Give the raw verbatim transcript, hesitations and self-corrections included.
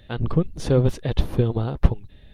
an kundenservice at firma punkt